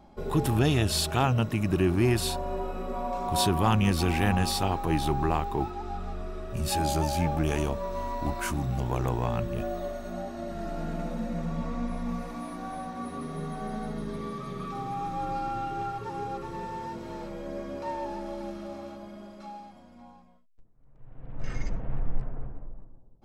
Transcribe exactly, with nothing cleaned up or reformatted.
kot veje skalnatih dreves, ko se vanje zažene sapa iz oblakov in se zazibljajo v čudno valovanje.